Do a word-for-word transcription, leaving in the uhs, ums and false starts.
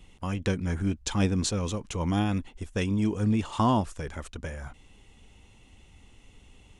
I don't know who'd tie themselves up to a man if they knew only half they'd have to bear.